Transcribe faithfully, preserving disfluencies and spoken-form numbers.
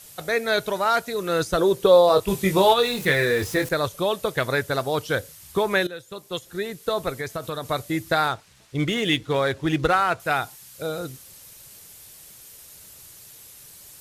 Ben trovati, un saluto a tutti voi che siete all'ascolto, che avrete la voce come il sottoscritto, perché è stata una partita in bilico, equilibrata, eh,